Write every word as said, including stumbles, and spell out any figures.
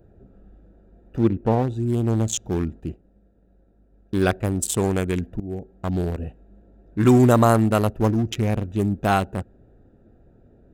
Tu riposi e non ascolti la canzone del tuo amore. Luna manda la tua luce argentata